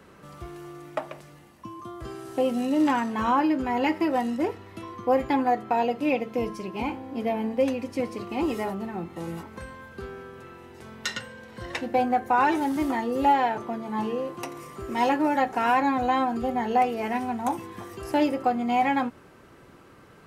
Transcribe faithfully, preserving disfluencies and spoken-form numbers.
இப்போ இது வந்து நான் நாலு மிளகு வந்து ஒரு டம்ளர் பாலுக்கு எடுத்து வச்சுருக்கேன். இதை வந்து இடித்து வச்சுருக்கேன். இதை வந்து நம்ம போடலாம். இப்போ இந்த பால் வந்து நல்லா கொஞ்சம் நல் மிளகோட காரம்லாம் வந்து நல்லா இறங்கணும். ஸோ இது கொஞ்சம் நேரம் நம்ம